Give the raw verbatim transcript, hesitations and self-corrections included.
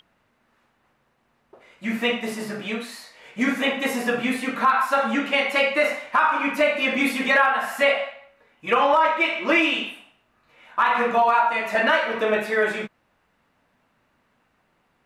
You think this is abuse? You think this is abuse, you cocksucker? You can't take this? How can you take the abuse you get on a sit? You don't like it? Leave! I could go out there tonight with the materials you